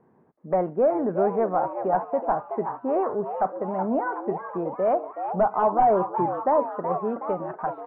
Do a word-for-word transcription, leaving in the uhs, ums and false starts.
Belgel Rojava siyaseta Türkiye u çapemeniya Türkiye'de ve avayeti belki rehi ke nekaş